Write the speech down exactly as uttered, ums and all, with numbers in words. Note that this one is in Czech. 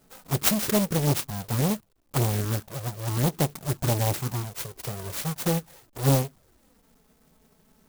Pod číslem prvních výdaj, ale jak uvidíme, tak i pro následující tři měsíce je